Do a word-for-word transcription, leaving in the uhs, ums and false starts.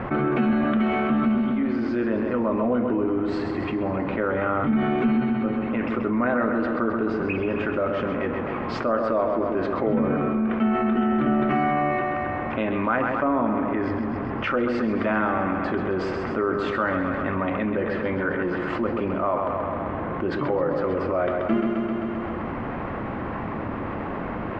He uses it in Illinois blues if you want to carry on. But, and for the matter of this purpose in the introduction, it starts off with this chord. And my thumb is tracing down to this third string, and my index finger is flicking up this chord. So it's like...